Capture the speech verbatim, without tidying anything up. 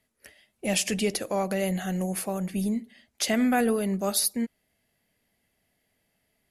Er studierte Orgel in Hannover und Wien, Cembalo in Boston.